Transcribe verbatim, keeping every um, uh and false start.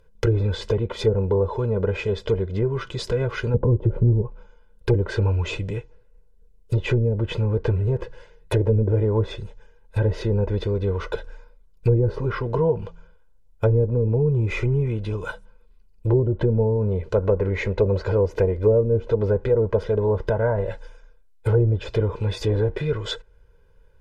— произнес старик в сером балахоне, обращаясь то ли к девушке, стоявшей напротив него, то ли к самому себе. «Ничего необычного в этом нет, когда на дворе осень», — рассеянно ответила девушка. «Но я слышу гром, а ни одной молнии еще не видела». «Будут и молнии», — подбадривающим тоном сказал старик. «Главное, чтобы за первой последовала вторая. Во имя четырех мастей Запирус».